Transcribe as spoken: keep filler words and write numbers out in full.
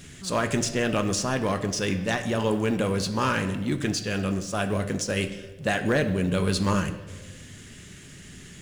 So I can stand on the sidewalk and say, that yellow window is mine, and you can stand on the sidewalk and say, that red window is mine.